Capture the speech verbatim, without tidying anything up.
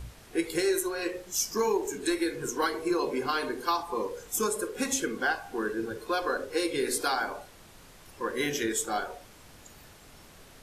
Occasionally, he strove to dig in his right heel behind Akafo so as to pitch him backward in the clever A J style, or A J style.